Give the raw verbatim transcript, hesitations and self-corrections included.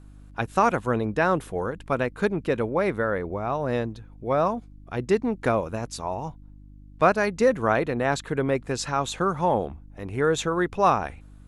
I thought of running down for it, but I couldn't get away very well and, well, I didn't go, that's all. But I did write and ask her to make this house her home, and here is her reply.